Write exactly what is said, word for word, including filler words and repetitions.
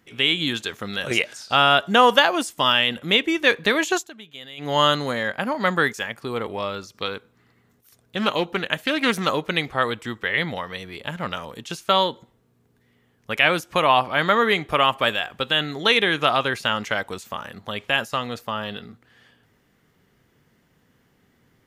They used it from this. Oh, yes. Uh, no, that was fine. Maybe there there was just a beginning one where I don't remember exactly what it was, but in the open, I feel like it was in the opening part with Drew Barrymore. Maybe I don't know. It just felt like I was put off. I remember being put off by that, but then later the other soundtrack was fine. Like that song was fine, and